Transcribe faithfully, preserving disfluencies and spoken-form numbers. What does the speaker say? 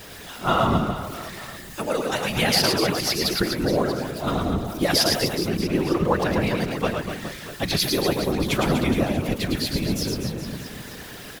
Um, I guess I would like to see us create more. Um, yes, I think we need to be a little more dynamic, but I just feel like when we try to do that, we get too expensive.